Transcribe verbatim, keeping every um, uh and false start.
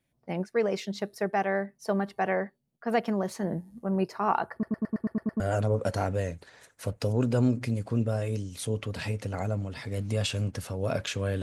things. Relationships are better, so much better, because I can listen when we talk. انا ببقى تعبان، فالطابور ده ممكن يكون بقى ايه الصوت وتحية العلم والحاجات دي عشان تفوقك شوية